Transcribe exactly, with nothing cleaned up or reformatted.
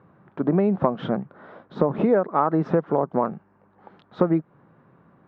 to the main function. So here R is a float one. So we